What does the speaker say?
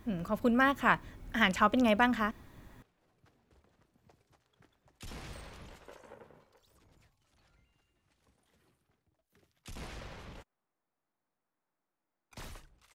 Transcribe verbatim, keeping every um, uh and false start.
อืมขอบคุณมากค่ะอาหารเช้าเป็นไงบ้างคะ